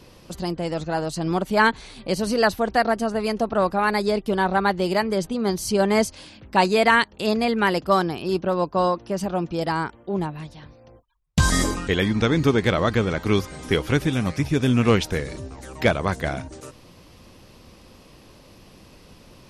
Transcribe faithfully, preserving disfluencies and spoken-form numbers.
treinta y dos grados en Murcia. Eso sí, las fuertes rachas de viento provocaban ayer que una rama de grandes dimensiones cayera en el malecón y provocó que se rompiera una valla. El Ayuntamiento de Caravaca de la Cruz te ofrece la noticia del noroeste. Caravaca.